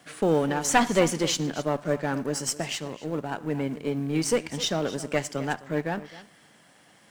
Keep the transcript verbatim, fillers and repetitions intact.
four. Now, Saturday's edition of our programme was a special all about women in music, and Charlotte was a guest on that programme.